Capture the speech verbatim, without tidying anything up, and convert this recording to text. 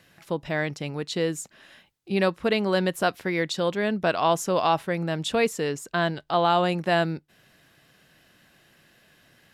full parenting, which is, you know, putting limits up for your children, but also offering them choices and allowing them